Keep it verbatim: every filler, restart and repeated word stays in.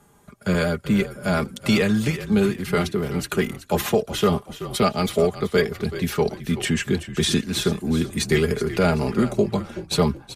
Uh, de, uh, de er lidt med i Første Verdenskrig og får så, så ansrugter bagefter. De får de tyske besiddelser ude i Stillehavet. Der er nogle øgrupper, som